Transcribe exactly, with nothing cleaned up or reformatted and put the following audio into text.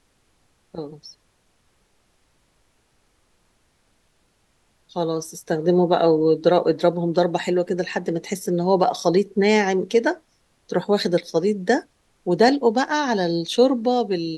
خلاص. خلاص استخدمه بقى واضربهم ضربة حلوة كده لحد ما تحس ان هو بقى خليط ناعم كده. تروح واخد الخليط ده ودلقه بقى على الشوربة